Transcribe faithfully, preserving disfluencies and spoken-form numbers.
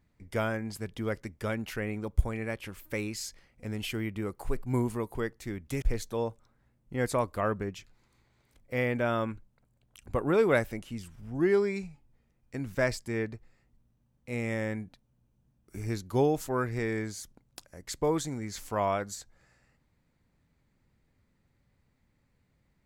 guns that do like the gun training. They'll point it at your face and then show you to do a quick move real quick to a pistol. You know, it's all garbage. And, um, but really what I think he's really invested, and his goal for his exposing these frauds